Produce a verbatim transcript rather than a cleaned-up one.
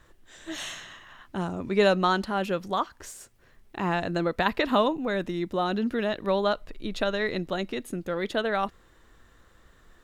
Uh, we get a montage of locks, uh, and then we're back at home where the blonde and brunette roll up each other in blankets and throw each other off.